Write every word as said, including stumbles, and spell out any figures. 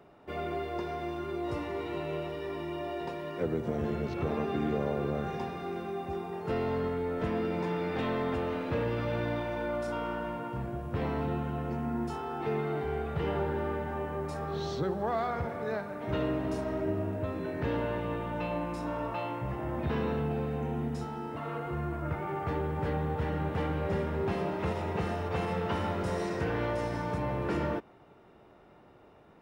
Everything is gonna be all right. Say what, yeah.